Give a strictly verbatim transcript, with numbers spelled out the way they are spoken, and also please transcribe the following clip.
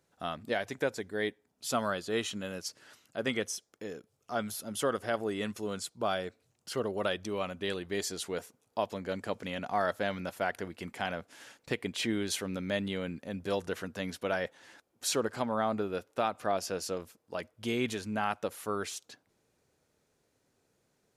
Um, yeah, I think that's a great summarization, and it's I think it's it, I'm I'm sort of heavily influenced by sort of what I do on a daily basis with Upland Gun Company and R F M, and the fact that we can kind of pick and choose from the menu and, and build different things. But I sort of come around to the thought process of like Gage is not the first